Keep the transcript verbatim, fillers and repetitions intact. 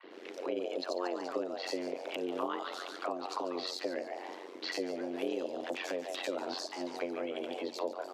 we, it's always good to invite God's Holy Spirit to reveal the truth to us as we read his book.